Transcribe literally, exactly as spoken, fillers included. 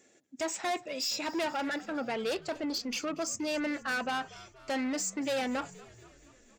Deshalb, ich habe mir auch am Anfang überlegt, ob wir nicht einen Schulbus nehmen, aber dann müssten wir ja noch